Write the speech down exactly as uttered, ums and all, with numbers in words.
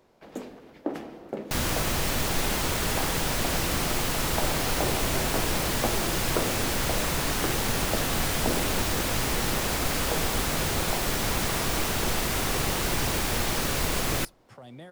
Primary